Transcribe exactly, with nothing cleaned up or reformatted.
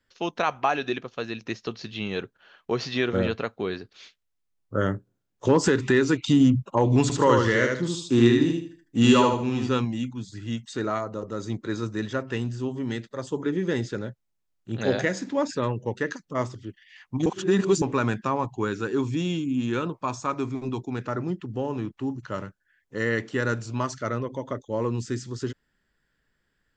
foi o trabalho dele pra fazer ele ter esse- todo esse dinheiro? Ou esse dinheiro veio de É, outra coisa? é. Com certeza que alguns projetos ele e alguns amigos ricos, sei lá, da- das empresas dele já têm desenvolvimento para sobrevivência, né? Em É. qualquer situação, qualquer catástrofe. Mas eu gostaria de complementar uma coisa. Eu vi, ano passado, eu vi um documentário muito bom no YouTube, cara, é, que era Desmascarando a Coca-Cola. Não sei se você